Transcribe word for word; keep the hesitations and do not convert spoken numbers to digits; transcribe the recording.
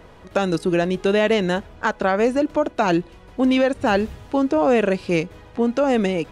aportando su granito de arena a través del portal universal punto org punto m x.